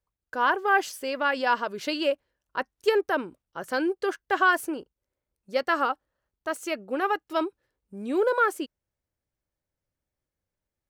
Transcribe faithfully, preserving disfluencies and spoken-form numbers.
कार्वाश् सेवायाः विषये अत्यन्तम् असन्तुष्टः अस्मि, यतः तस्य गुणवत्त्वं न्यूनम् आसीत्।